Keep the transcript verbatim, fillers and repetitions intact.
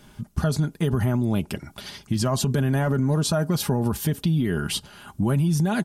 President Abraham Lincoln. He's also been an avid motorcyclist for over fifty years. When he's not